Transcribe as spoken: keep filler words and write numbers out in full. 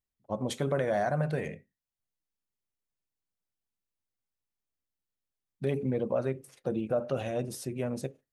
बहुत मुश्किल पड़ेगा यार हमें तो ये। देख मेरे पास एक तरीका तो है जिससे कि हम इसे